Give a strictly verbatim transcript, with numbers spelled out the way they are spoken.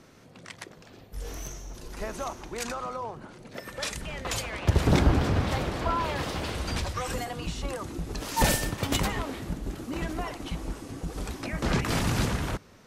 Heads up, we're not alone. Let's scan this area. Take fire! A broken enemy shield. Down! Need a medic! You're right.